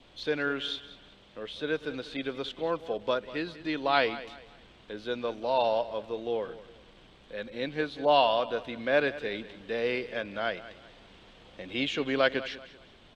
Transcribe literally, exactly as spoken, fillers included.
sinners, nor sitteth in the seat of the scornful, but his delight is in the law of the Lord. And in his law doth he meditate day and night. And he shall be like a tree